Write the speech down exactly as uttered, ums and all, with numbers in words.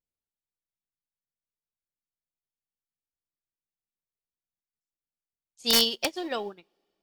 Sí, eso es lo único.